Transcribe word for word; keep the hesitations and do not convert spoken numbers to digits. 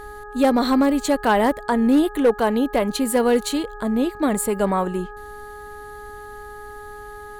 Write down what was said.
या महामारीच्या काळात अनेक लोकांनी त्यांची जवळची अनेक माणसे गमावली.